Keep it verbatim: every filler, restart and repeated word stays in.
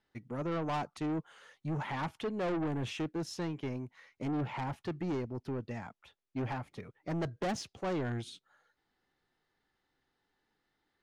Big Brother a lot too. You have to know when a ship is sinking, and you have to be able to adapt. You have to. And the best players